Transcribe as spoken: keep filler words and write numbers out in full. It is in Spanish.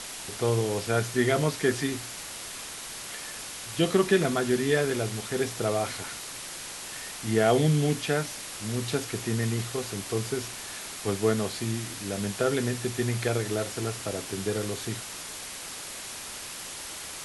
todo. O sea, digamos que sí. Yo creo que la mayoría de las mujeres trabaja y aún muchas, muchas que tienen hijos, entonces, pues bueno, sí, lamentablemente tienen que arreglárselas para atender a los hijos.